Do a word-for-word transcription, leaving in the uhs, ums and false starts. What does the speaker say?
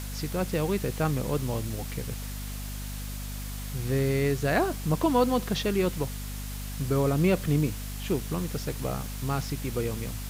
הסיטואציה ההורית הייתה מאוד מאוד מורכבת. וזה היה מקום מאוד מאוד קשה להיות בו, בעולמי הפנימי. שוב, לא מתעסק במה עשיתי ביום יום.